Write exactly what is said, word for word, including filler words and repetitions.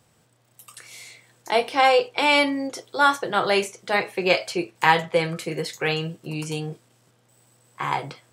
Okay, and last but not least, don't forget to add them to the screen using add.